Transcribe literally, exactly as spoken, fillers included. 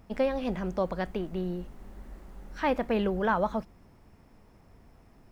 นี่ก็ยังเห็นทำตัวปกติดีใครจะไปรู้ล่ะว่าเขา